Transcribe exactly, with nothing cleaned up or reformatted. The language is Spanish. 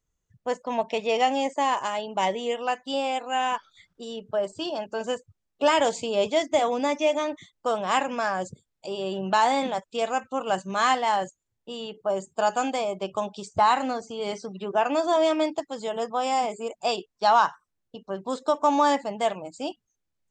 pues como que llegan es a, a invadir la tierra y pues sí, entonces, claro, si ellos de una llegan con armas, e invaden la tierra por las malas y pues tratan de, de conquistarnos y de subyugarnos, obviamente, pues yo les voy a decir, hey, ya va, y pues busco cómo defenderme, ¿sí?